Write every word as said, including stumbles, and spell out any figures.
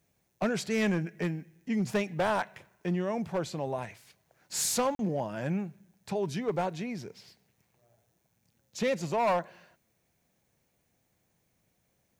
Understand, and, and you can think back in your own personal life. Someone told you about Jesus. Chances are,